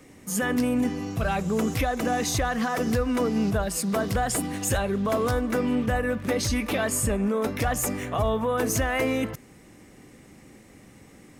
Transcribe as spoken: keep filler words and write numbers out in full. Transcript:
زنین прогулка да шарҳардум даст ба даст сар баландум дар пеши кас нокас овозаи